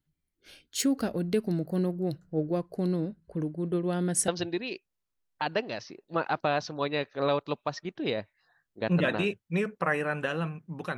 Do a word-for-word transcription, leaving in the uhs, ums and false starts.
Kyuka odde ku mukono gwo ogwa kkono ku luguudo lw'Amasaka. Sendiri ada nggak sih? Apa semuanya ke laut lepas gitu ya? Nggak tenang. Jadi ini perairan dalam, bukan